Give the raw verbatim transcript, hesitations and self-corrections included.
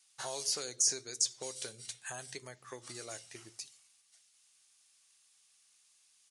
Also exhibits potent antimicrobial activity.